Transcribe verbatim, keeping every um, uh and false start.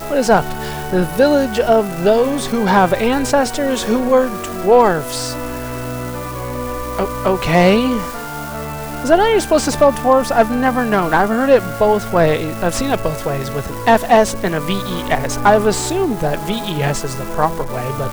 What is up? The village of those who have ancestors who were dwarves. O okay. Is that how you're supposed to spell dwarves? I've never known. I've heard it both ways. I've seen it both ways with an F S and a V E S. I've assumed that V E S is the proper way, but